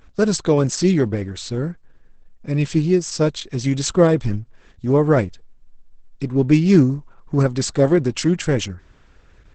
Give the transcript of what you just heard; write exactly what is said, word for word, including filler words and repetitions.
Let us go and see your beggar, sir, and if he is such as you describe him, you are right. It will be you who have discovered the true treasure.